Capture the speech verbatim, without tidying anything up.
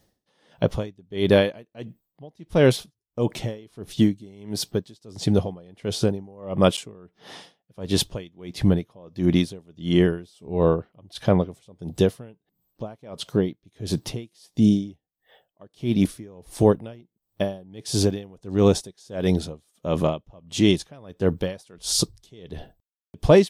I played the beta. I, I multiplayer's okay for a few games, but just doesn't seem to hold my interest anymore. I'm not sure if I just played way too many Call of Duties over the years, or I'm just kind of looking for something different. Blackout's great because it takes the arcadey feel of Fortnite and mixes it in with the realistic settings of, of uh, P U B G. It's kind of like their bastard kid. It plays